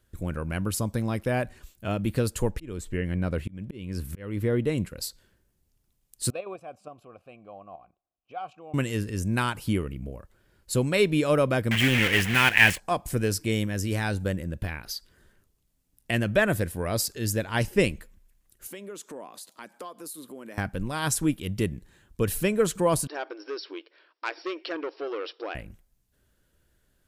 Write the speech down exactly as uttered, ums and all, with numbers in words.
going to remember something like that uh, because torpedo spearing another human being is very, very dangerous. So they always had some sort of thing going on. Josh Norman is, is not here anymore. So maybe Odell Beckham Junior is not as up for this game as he has been in the past. And the benefit for us is that I think, fingers crossed, I thought this was going to happen last week. It didn't. But fingers crossed it happens this week. I think Kendall Fuller is playing.